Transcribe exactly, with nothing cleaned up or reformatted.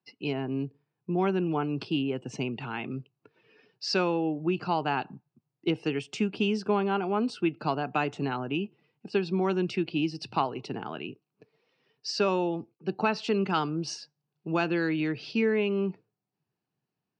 in more than one key at the same time. So we call that, if there's two keys going on at once, we'd call that bitonality. If there's more than two keys, it's polytonality. So the question comes whether you're hearing